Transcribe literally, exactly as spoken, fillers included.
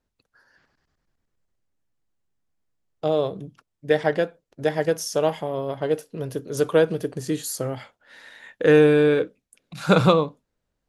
اه، دي حاجات دي حاجات الصراحة، حاجات ما تت... ذكريات ما تتنسيش الصراحة. اه. آه.